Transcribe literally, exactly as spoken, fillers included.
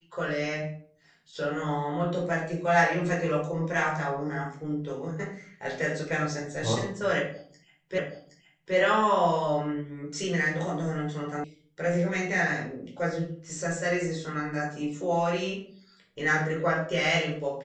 piccole, sono molto particolari. Io infatti l'ho comprata una appunto al terzo piano senza Ah, ascensore, per- però mm, sì, mi rendo conto che non sono tanti. Praticamente eh, quasi tutti i sassaresi sono andati fuori in altri quartieri un po'